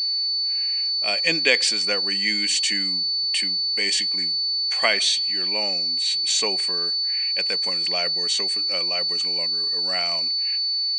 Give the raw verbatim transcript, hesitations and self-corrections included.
uh, indexes that were used to to basically price your loans. SOFR at that point is LIBOR. SOFR, uh, LIBOR is no longer around.